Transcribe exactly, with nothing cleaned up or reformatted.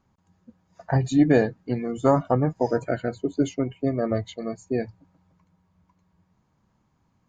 عجیبه این روزا همه فوق تخصصشون توی نمک شناسیه